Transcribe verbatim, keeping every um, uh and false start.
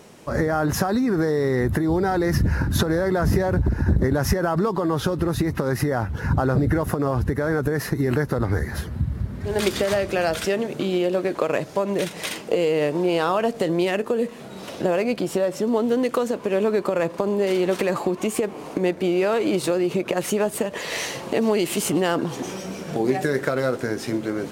Eh, al salir de tribunales, Soledad Glaciar, eh, Glaciar habló con nosotros y esto decía a los micrófonos de Cadena tres y el resto de los medios. Yo le emité la declaración y es lo que corresponde, eh, ni ahora hasta el miércoles. La verdad que quisiera decir un montón de cosas, pero es lo que corresponde y es lo que la justicia me pidió y yo dije que así va a ser. Es muy difícil nada más. ¿Pudiste descargarte simplemente?